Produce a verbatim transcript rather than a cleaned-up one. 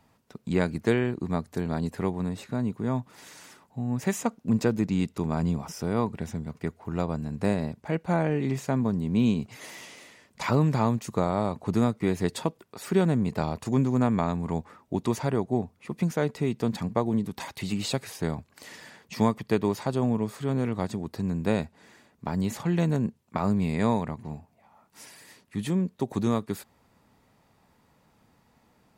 또 이야기들, 음악들 많이 들어보는 시간이고요. 어, 새싹 문자들이 또 많이 왔어요. 그래서 몇 개 골라봤는데 팔팔일삼 번님이 다음 다음 주가 고등학교에서의 첫 수련회입니다. 두근두근한 마음으로 옷도 사려고 쇼핑 사이트에 있던 장바구니도 다 뒤지기 시작했어요. 중학교 때도 사정으로 수련회를 가지 못했는데 많이 설레는 마음이에요. 라고. 요즘 또 고등학교 수...